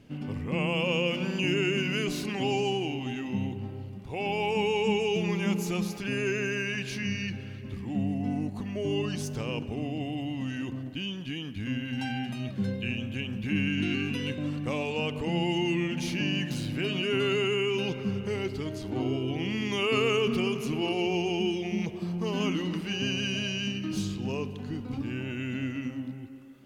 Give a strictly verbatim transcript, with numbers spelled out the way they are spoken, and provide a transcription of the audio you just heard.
Ранней весною помнятся встречи, друг мой, с тобою. Динь-динь-динь, динь-динь-динь, колокольчик звенел. Этот звон, этот звон о любви сладко пел.